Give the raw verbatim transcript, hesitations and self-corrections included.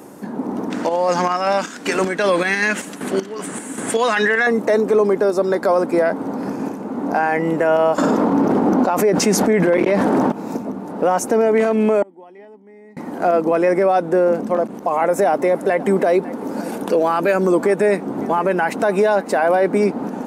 और हमारा किलोमीटर हो गए हैं four four hundred and ten kilometres हमने कवर किया है एंड uh, काफ़ी अच्छी स्पीड रही है। रास्ते में अभी हम ग्वालियर में uh, ग्वालियर के बाद थोड़ा पहाड़ से आते हैं प्लेट्यू टाइप, तो वहाँ पे हम रुके थे, वहाँ पे नाश्ता किया, चाय वाय पी